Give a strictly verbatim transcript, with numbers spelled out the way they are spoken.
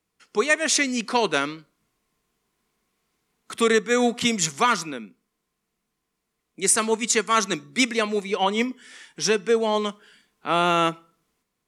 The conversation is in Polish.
Pojawia się Nikodem, który był kimś ważnym. Niesamowicie ważnym. Biblia mówi o nim, że był on e,